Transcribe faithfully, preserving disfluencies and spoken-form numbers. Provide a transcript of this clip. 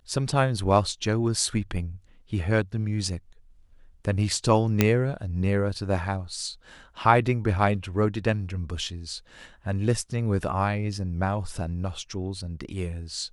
Sometimes whilst Joe was sweeping, he heard the music. Then he stole nearer and nearer to the house, hiding behind rhododendron bushes, and listening with eyes and mouth and nostrils and ears.